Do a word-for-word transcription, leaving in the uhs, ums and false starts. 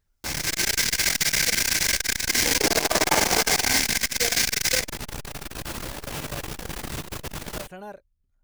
असणार